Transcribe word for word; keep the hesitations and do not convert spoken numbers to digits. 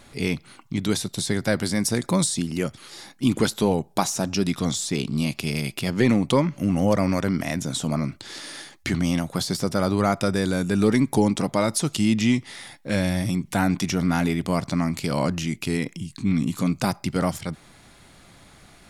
e i due sottosegretari di Presidenza del Consiglio in questo passaggio di consegne che, che è avvenuto un'ora, un'ora e mezza, insomma non, più o meno questa è stata la durata del, del loro incontro a Palazzo Chigi. Eh, in tanti giornali riportano anche oggi che i, i contatti però fra